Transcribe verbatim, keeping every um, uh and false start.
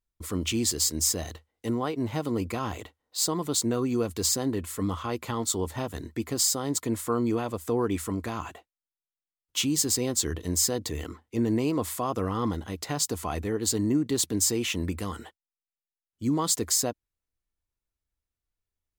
from Jesus and said, "Enlightened heavenly guide, some of us know you have descended from the high council of heaven because signs confirm you have authority from God." Jesus answered and said to him, "In the name of Father Amen I testify there is a new dispensation begun. You must accept